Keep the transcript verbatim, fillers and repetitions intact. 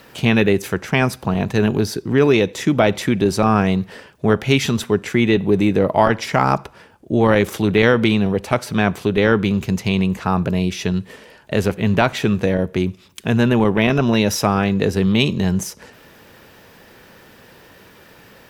candidates for transplant. And it was really a two by two design where patients were treated with either R CHOP or a fludarabine, a rituximab fludarabine containing combination as an induction therapy. And then they were randomly assigned as a maintenance.